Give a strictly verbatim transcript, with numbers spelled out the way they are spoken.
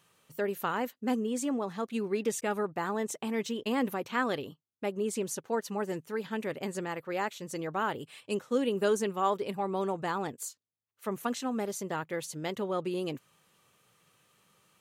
thirty-five. Magnesium will help you rediscover balance, energy, and vitality. Magnesium supports more than three hundred enzymatic reactions in your body, including those involved in hormonal balance. From functional medicine doctors to mental well-being and